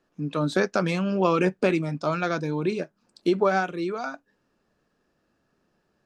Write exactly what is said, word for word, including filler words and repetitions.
Entonces también un jugador experimentado en la categoría. Y pues arriba